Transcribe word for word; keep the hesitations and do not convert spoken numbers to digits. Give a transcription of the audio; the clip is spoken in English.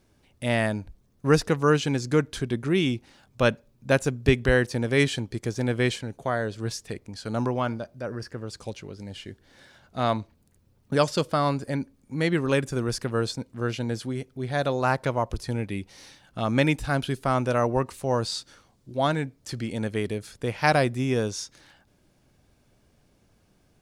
And risk aversion is good to a degree, but that's a big barrier to innovation because innovation requires risk-taking. So number one, that, that risk-averse culture was an issue. Um, we also found, and maybe related to the risk-aversion, is we, we had a lack of opportunity. Uh, many times we found that our workforce wanted to be innovative. They had ideas,